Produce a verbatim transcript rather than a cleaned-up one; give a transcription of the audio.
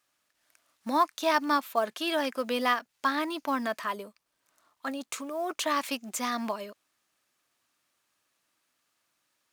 म क्याबमा फर्किरहेको बेला पानी पर्न थाल्यो अनि ठुलो ट्राफिक जाम भयो।